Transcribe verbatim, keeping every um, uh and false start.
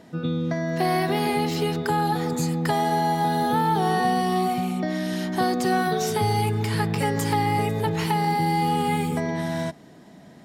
Baby, if you've got to go, I don't think I can take the pain.